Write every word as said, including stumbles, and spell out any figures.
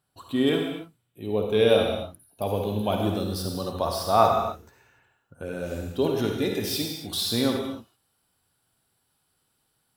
Porque eu até estava dando uma lida na semana passada, é, em torno de oitenta e cinco por cento